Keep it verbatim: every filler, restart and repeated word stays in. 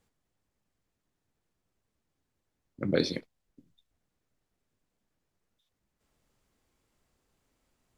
Vabbè, sì.